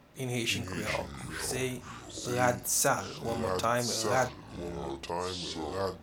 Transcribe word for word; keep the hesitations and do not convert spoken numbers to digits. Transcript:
In Haitian Creole, say Rad Sal one more time. Rad. One more time. Rad